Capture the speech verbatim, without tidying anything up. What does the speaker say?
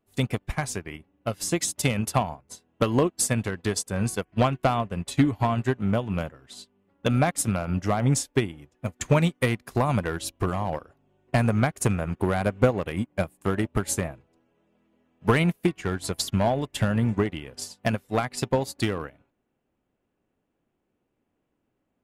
capacity of sixteen tons, the load center distance of one thousand two hundred millimeters, the maximum driving speed of twenty-eight kilometers per hour, and the maximum gradability of thirty percent. Brain features of small turning radius and a flexible steering.